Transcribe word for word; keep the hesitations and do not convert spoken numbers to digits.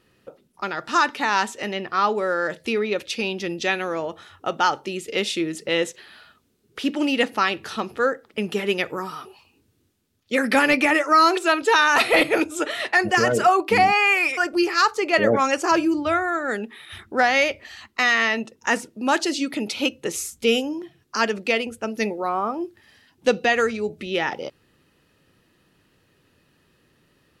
on our podcast and in our theory of change in general about these issues is people need to find comfort in getting it wrong. You're gonna get it wrong sometimes, and that's right. Okay. Like, we have to get yeah. it wrong. It's how you learn, right? And as much as you can take the sting out of getting something wrong, the better you'll be at it.